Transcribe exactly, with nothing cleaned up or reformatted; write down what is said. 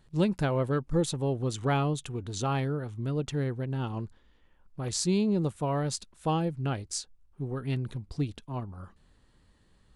At length, however, Perceval was roused to a desire of military renown by seeing in the forest five knights who were in complete armor.